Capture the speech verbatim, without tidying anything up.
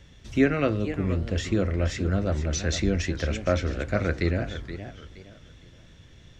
Gestiona la documentació relacionada amb les cessions i traspassos de carreteres.